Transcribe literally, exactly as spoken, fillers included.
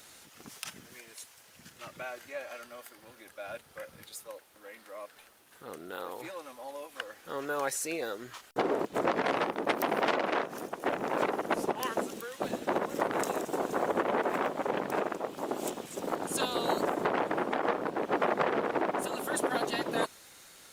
I mean, it's not bad yet. I don't know if it will get bad, but I just felt the rain drop. Oh no. I'm feeling them all over. Oh no, I see them. Storms are brewing. So, so the first project that